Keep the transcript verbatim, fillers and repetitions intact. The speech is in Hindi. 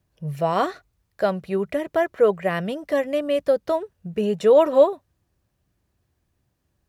वाह, कंप्यूटर पर प्रोग्रामिंग करने में तो तुम बेजोड़ हो।